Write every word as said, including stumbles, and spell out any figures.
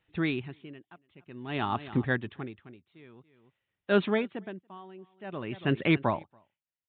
three has seen an uptick in layoffs compared to twenty twenty-two. Those rates have been falling steadily since April.